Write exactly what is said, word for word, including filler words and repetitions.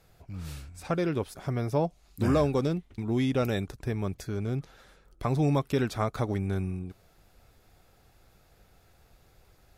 음. 사례를 접하면서 놀라운 네. 거는 로이라는 엔터테인먼트는 방송음악계를 장악하고 있는